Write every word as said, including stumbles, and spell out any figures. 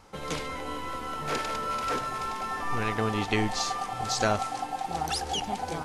I'm gonna go with these dudes and stuff. Lost detected.